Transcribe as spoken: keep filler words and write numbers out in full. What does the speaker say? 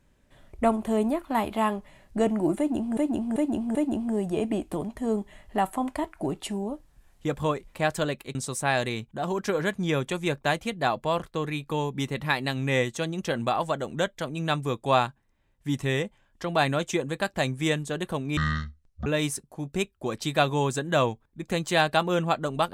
Đồng thời nhắc lại rằng gần gũi với những với những với những với những người dễ bị tổn thương là phong cách của Chúa. Hiệp hội Catholic in Society đã hỗ trợ rất nhiều cho việc tái thiết đảo Puerto Rico bị thiệt hại nặng nề cho những trận bão và động đất trong những năm vừa qua. Vì thế, trong bài nói chuyện với các thành viên do Đức Hồng Y Blaise Kupik của Chicago dẫn đầu, Đức Thánh Cha cảm ơn hoạt động bác